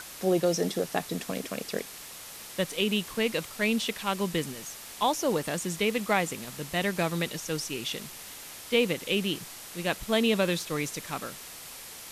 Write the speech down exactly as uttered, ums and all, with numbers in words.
fully goes into effect in twenty twenty-three. That's A D Quigg of Crain's Chicago Business. Also with us is David Greising of the Better Government Association. David, A D, we got plenty of other stories to cover.